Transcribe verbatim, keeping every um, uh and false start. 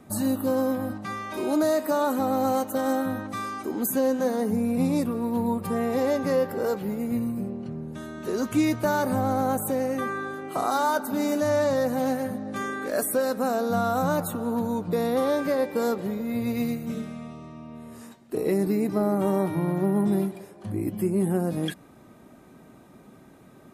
मुझको तूने कहा था तुमसे नहीं रूठेंगे कभी, दिल की तरह से हाथ मिले हैं कैसे भला छूटेंगे कभी। तेरी बाहों में बीती हर